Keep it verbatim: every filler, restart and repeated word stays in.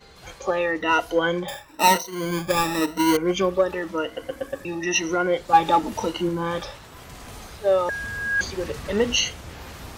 player.blend. Also, you download the original Blender, but you just run it by double clicking that. So, you go to image,